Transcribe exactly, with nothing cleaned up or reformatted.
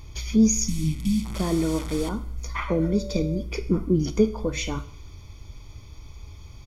Fils du baccalauréat en mécanique où il décrocha